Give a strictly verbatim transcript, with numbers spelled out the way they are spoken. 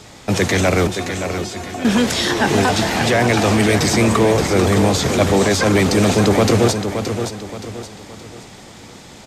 que es la reducción. Uh-huh. Ya en el dos mil veinticinco redujimos la pobreza al veintiuno punto cuatro por ciento.